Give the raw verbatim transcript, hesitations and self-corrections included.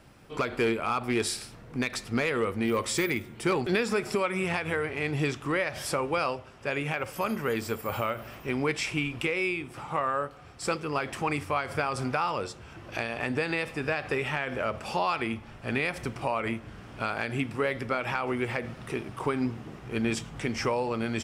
Like the obvious next mayor of New York City, too. Nislik thought he had her in his grasp so well that he had a fundraiser for her in which he gave her something like twenty-five thousand dollars. And then after that, they had a party, an after party, uh, and he bragged about how he had Quinn in his control and in his